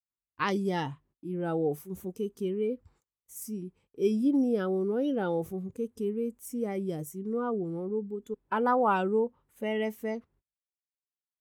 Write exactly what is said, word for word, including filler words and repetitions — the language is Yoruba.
àyà ìràwọ̀ funfun kékeré. C. Èyí ni àwòrán ìràwọ̀ funfun kékeré tí a yà sínú àwòrán róbótò aláwọ̀ aró fẹ́rẹ́fẹ́.